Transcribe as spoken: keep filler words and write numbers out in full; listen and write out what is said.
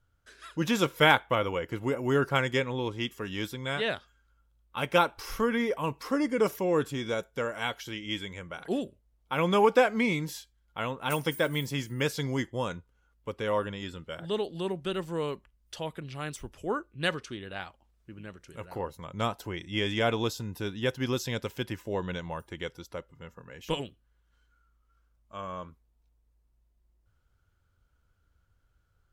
Which is a fact, by the way, because we we were kind of getting a little heat for using that. Yeah. I got pretty on pretty good authority that they're actually easing him back. Ooh. I don't know what that means. I don't I don't think that means he's missing week one, but they are going to ease him back. Little little bit of a Talking Giants report. Never tweet it out. We would never tweet it out. Of course not. Not tweet. Yeah, you got to listen to. You have to be listening at the fifty-four minute mark to get this type of information. Boom. Um.